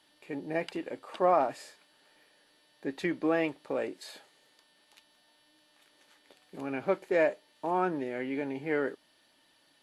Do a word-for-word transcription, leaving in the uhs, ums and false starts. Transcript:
connected across the two blank plates. You want to hook that on there, you're going to hear it